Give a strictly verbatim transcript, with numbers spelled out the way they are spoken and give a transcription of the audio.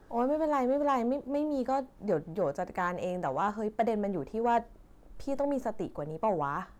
โอ๊ยไม่เป็นไรไม่เป็นไรไม่ไม่มีก็เดี๋ยวเดี๋ยวจัดการเองแต่ว่าเฮ้ยประเด็นมันอยู่ที่ว่าพี่ต้องมีสติกว่านี้เปล่าวะ